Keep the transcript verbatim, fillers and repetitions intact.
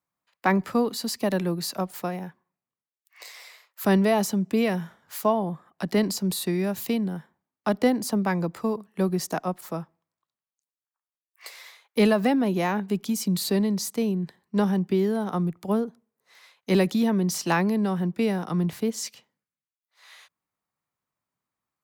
Bank på, så skal der lukkes op for jer. For enhver, som beder, får, og den, som søger, finder, og den, som banker på, lukkes der op for. Eller hvem af jer vil give sin søn en sten, når han beder om et brød, eller give ham en slange, når han beder om en fisk?